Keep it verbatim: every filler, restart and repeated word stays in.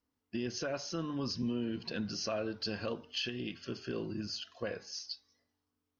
The assassin was moved and decided to help Chi fulfill his quest.